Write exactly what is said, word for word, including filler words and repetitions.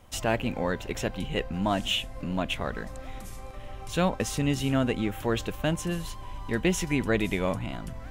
stacking orbs, except you hit much, much harder. So as soon as you know that you've forced defensives, you're basically ready to go ham.